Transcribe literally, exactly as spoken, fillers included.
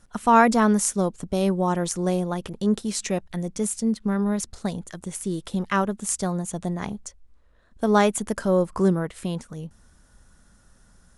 Afar down the slope the bay waters lay like an inky strip, and the distant murmurous plaint of the sea came out of the stillness of the night. The lights at the cove glimmered faintly.